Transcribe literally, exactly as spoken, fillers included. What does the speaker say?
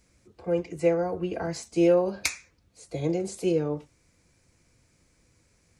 point zero. We are still standing still.